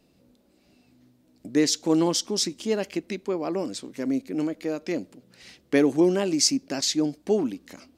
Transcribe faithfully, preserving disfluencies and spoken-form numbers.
Desconozco siquiera qué tipo de balones, porque a mí no me queda tiempo, pero fue una licitación pública.